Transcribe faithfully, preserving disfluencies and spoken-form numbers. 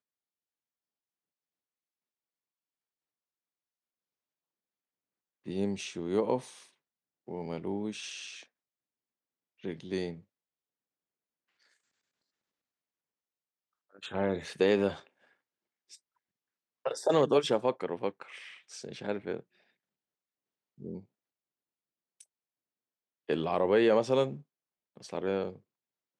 بيمشي ويقف ومالوش رجلين. مش عارف ده إيه ده؟ استنى ما تقولش هافكّر، بافكّر، بس مش عارف إيه ده. إمم. العربية مثلًا؟ أصل العربية